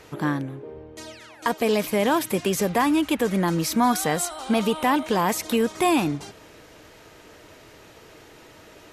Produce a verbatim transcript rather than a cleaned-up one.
οργάνων. Απελευθερώστε τη ζωντάνια και το δυναμισμό σας με Vital Plus κιου δέκα.